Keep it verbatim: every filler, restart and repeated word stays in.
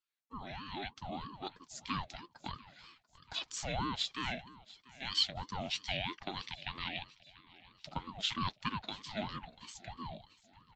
つけようというか、活用して、仕事をしていかなきゃいけないとか、むしろやってる感じはあるんですけど、